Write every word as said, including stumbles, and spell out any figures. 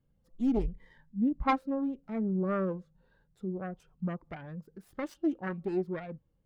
eating. Me personally, I love to watch mukbangs, especially on days where I